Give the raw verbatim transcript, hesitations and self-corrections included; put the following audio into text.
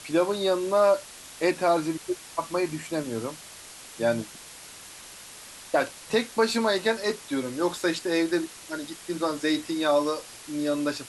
pilavın yanına et tarzı bir şey yapmayı düşünemiyorum. Yani ya tek başımayken et diyorum. Yoksa işte evde hani gittiğim zaman zeytinyağlı yanında işte